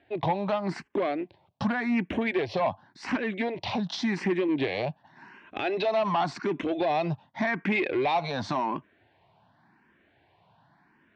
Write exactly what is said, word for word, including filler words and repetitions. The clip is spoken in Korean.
건강습관 프레이포일에서 살균 탈취 세정제, 안전한 마스크 보관 해피락에서